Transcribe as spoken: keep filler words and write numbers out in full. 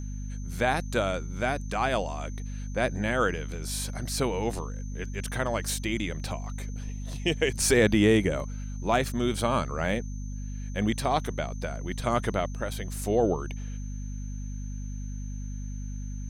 that uh, that dialogue, that narrative is, I'm so over it. it it's kind of like stadium talk. It's San Diego. Life moves on, right? And we talk about that. We talk about pressing forward.